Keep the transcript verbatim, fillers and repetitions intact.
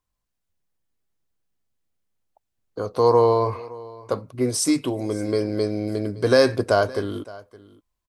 يا ترى. طب جنسيته من من من من البلاد بتاعت ال...